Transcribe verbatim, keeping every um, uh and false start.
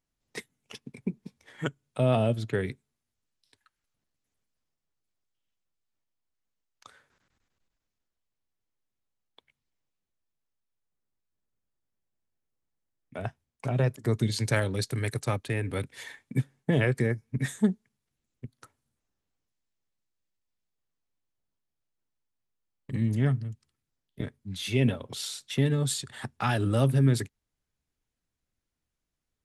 Uh, that was great. Uh, I'd have to go through this entire list to make a top ten, but yeah, okay. Mm, yeah. Yeah. Genos. Genos. I love him as a